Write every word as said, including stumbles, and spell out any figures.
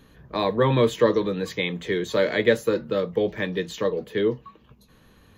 Uh, Romo struggled in this game too, so I, I guess that the bullpen did struggle too.